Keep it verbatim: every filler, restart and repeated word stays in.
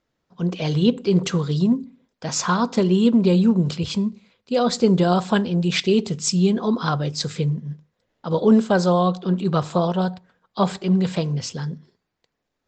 und erlebt in Turin das harte Leben der Jugendlichen, die aus den Dörfern in die Städte ziehen, um Arbeit zu finden, aber unversorgt und überfordert oft im Gefängnis landen.